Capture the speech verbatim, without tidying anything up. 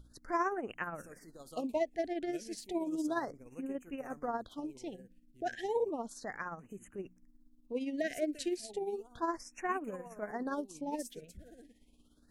its prowling hours. And bet that it is a stormy night. You would be abroad hunting. What ho, Master Owl, he squeaked. Will you let in two storm-tossed travelers for a night's lodging?